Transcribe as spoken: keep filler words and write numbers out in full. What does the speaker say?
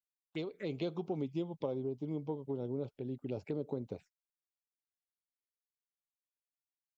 ¿Qué- ¿En qué ocupo mi tiempo para divertirme un poco con algunas películas? ¿Qué me cuentas?